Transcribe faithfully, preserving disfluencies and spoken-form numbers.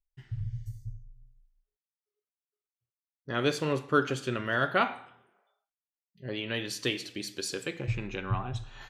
Now this one was purchased in America, or the United States to be specific. I shouldn't generalize.